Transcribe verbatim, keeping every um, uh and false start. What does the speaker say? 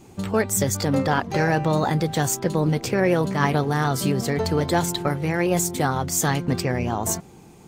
Port system. Durable and adjustable material guide allows user to adjust for various job site materials.